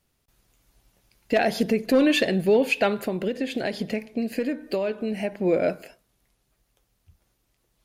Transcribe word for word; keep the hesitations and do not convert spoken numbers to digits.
Der architektonische Entwurf stammt vom britischen Architekten Philip Dalton Hepworth.